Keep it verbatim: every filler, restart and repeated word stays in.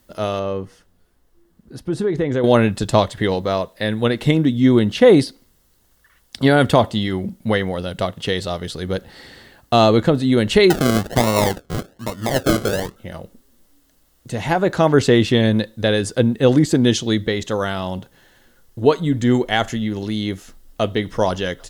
of specific things I wanted to talk to people about. And when it came to you and Chase, you know, I've talked to you way more than I've talked to Chase, obviously, but uh, when it comes to you and Chase, and kind of like, you know, to have a conversation that is an, at least initially based around what you do after you leave a big project